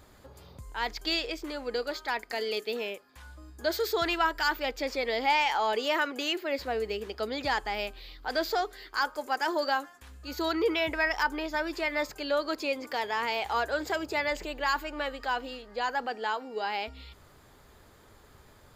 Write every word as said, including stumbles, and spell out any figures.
आज के इस न्यू वीडियो को स्टार्ट कर लेते हैं। दोस्तों सोनी वाह काफ़ी अच्छा चैनल है और ये हम डी फ्रेश पर भी देखने को मिल जाता है। और दोस्तों आपको पता होगा कि सोनी नेटवर्क अपने सभी चैनल्स के लोगो चेंज कर रहा है और उन सभी चैनल्स के ग्राफिक में भी काफ़ी ज़्यादा बदलाव हुआ है।